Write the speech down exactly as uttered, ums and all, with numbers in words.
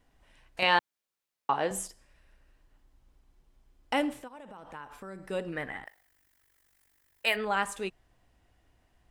And I paused and thought about that for a good minute. And last week,